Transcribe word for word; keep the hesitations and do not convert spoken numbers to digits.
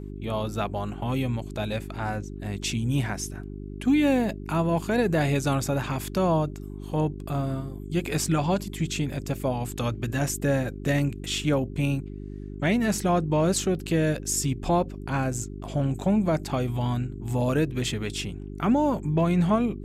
یا زبانهای مختلف از چینی هستن. توی اواخر دهه هزار و نهصد و هفتاد خب یک اصلاحاتی توی چین اتفاق افتاد به دست دنگ شیاوپینگ و این اصلاحات باعث شد که سی پاپ از هنگ کنگ و تایوان وارد بشه به چین. اما با این حال